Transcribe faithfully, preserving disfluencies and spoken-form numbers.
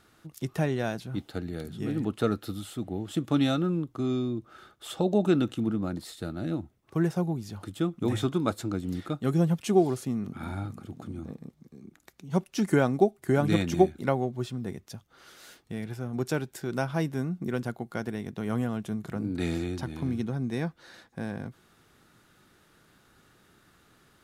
이탈리아죠. 이탈리아에서 예. 모차르트도 쓰고 심포니아는 그 서곡의 느낌으로 많이 쓰잖아요. 본래 서곡이죠. 그죠? 여기서도 네. 마찬가지입니까? 여기서는 협주곡으로 쓰인. 아 그렇군요. 협주 교향곡, 교향 네네. 협주곡이라고 보시면 되겠죠. 예, 그래서 모차르트나 하이든 이런 작곡가들에게도 영향을 준 그런 네네. 작품이기도 한데요. 에,